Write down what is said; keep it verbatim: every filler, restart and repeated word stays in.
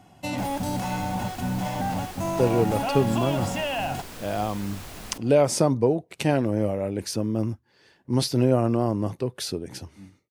Det rullar tummarna. Um, läsa en bok kan jag nog göra liksom, men jag måste nog göra något annat också liksom.